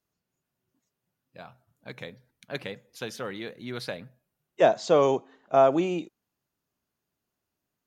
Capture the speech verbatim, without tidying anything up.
Yeah. Okay. Okay. So sorry, you you were saying? Yeah. So uh, we